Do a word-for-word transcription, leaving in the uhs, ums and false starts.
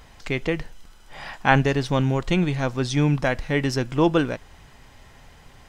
And there is one more thing, we have assumed that head is a global variable.